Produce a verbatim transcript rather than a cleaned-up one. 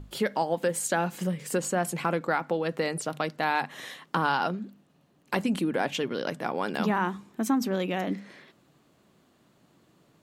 all this stuff, like success and how to grapple with it and stuff like that. Um, I think you would actually really like that one, though. Yeah, that sounds really good.